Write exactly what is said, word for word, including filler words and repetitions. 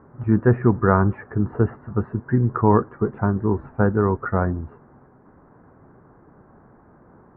The judicial branch consists of a Supreme Court which handles federal crimes.